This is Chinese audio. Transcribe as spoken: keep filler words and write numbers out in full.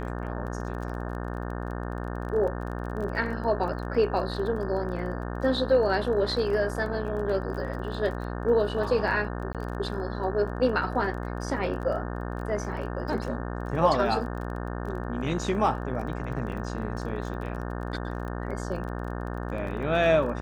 然后自己看。我你爱好保可以保持这么多年，但是对我来说，我是一个三分钟热度的人，就是如果说这个爱好不是很好，会立马换下一个，再下一个这种。挺好的呀，嗯，你年轻嘛，对吧？你肯定很年轻，所以是这样。还行。对，因为我。